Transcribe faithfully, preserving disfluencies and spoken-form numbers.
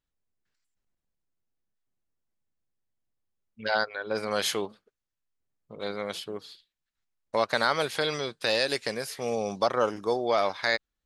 لا انا لازم اشوف. لازم اشوف. هو كان عمل فيلم بتهيألي كان اسمه بره لجوه او حاجه.